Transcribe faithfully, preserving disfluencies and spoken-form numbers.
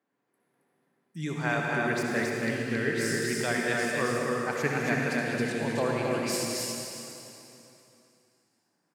You have to respect leaders, regardless, or, or actually not just leaders, authorities.